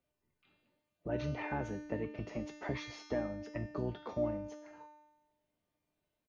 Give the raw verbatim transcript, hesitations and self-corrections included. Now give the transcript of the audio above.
Legend has it that it contains precious stones and gold coins.